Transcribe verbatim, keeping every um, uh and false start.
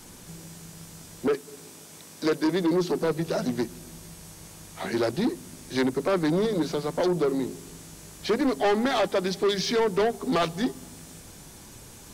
Mais les devis ne nous sont pas vite arrivés. Alors il a dit, je ne peux pas venir, ne sachant pas où dormir. J'ai dit, mais on met à ta disposition donc mardi